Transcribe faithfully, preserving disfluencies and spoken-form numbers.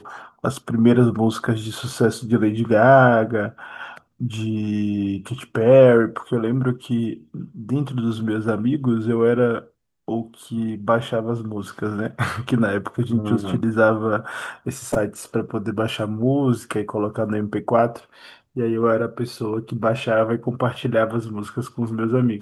as primeiras músicas de sucesso de Lady Gaga, de Katy Perry, porque eu lembro que dentro dos meus amigos eu era o que baixava as músicas, né? Que na época a gente Uhum. utilizava esses sites para poder baixar música e colocar no M P quatro. E aí eu era a pessoa que baixava e compartilhava as músicas com os meus amigos.